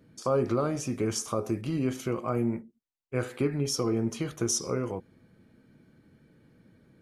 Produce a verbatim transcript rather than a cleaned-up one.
zweigleisige Strategie für ein ergebnisorientiertes Euro.